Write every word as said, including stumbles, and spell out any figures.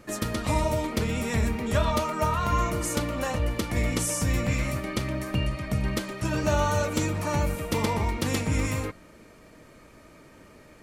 Hold me in your arms and let me see the love you have for me.